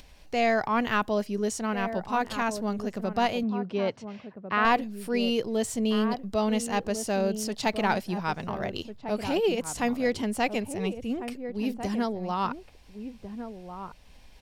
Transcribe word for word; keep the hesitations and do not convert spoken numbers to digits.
They're on Apple. If you listen on They're Apple Podcasts, on one click of a button, you get ad-free listening bonus episodes. So check it out if you haven't already. Okay, it's time for your ten seconds, and I think we've done a lot. We've done a lot.